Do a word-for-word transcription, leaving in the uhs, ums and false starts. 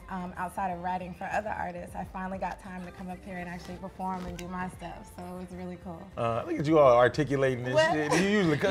um, outside of writing for other artists, I finally got time to come up here and actually perform and do my stuff. So it was really cool. Uh, look at you all articulating this what? shit. You usually